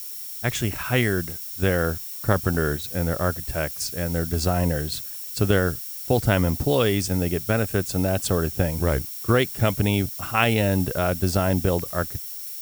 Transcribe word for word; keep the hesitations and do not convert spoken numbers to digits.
actually hired their carpenters and their architects and their designers. So they're full-time employees and they get benefits and that sort of thing. Right. Great company, high-end uh, design build archi-